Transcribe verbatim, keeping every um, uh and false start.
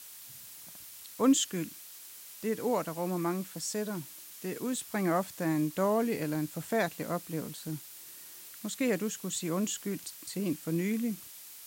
Undskyld. Det er et ord, der rummer mange facetter. Det udspringer ofte af en dårlig eller en forfærdelig oplevelse. Måske har du skulle sige undskyld til en for nylig.